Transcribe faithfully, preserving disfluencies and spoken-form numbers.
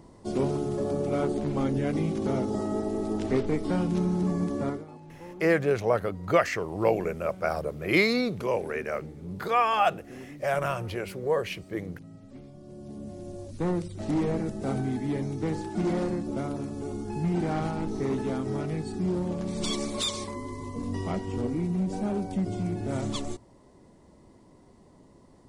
Son las mañanitas que te cantan. It's just like a gusher rolling up out of me. Glory to God. And I'm just worshiping. Despierta, mi bien, despierta. Mira que ya amaneció. Pacholín y salchichita.